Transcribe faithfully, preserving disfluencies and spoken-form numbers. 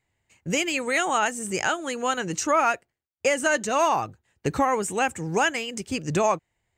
Then he realizes the only one in the truck is a dog. The car was left running to keep the dog